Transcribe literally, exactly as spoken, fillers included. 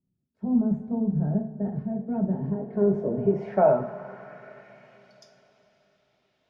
Thomas told her that her brother had cancelled his show.